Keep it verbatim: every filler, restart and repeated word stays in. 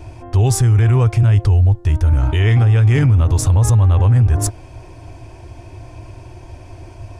どうせ売れるわけないと思っていたが、映画やゲームなど様々な場面で使